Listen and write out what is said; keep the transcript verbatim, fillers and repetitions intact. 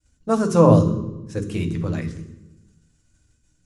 "Not at all," said Katy, politely.